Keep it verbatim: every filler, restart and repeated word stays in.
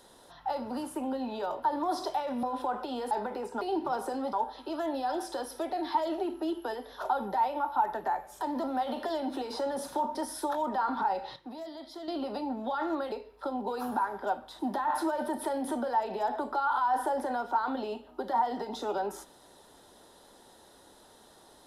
every single year. Almost every forty years, diabetes nineteen percent, with now even youngsters, fit and healthy people are dying of heart attacks. And the medical inflation is foot is so damn high. We are literally living one minute from going bankrupt. That's why it's a sensible idea to cover ourselves and our family with a health insurance.